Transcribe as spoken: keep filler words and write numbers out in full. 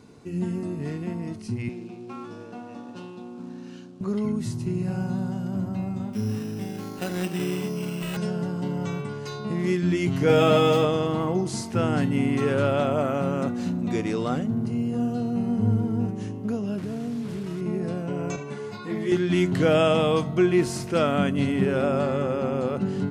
грустия, родения, велика устания, Гренландия, голодания, велика блистания.